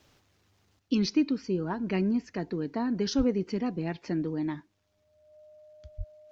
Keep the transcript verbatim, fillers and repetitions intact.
Instituzioa gainezkatu eta desobeditzera behartzen duena.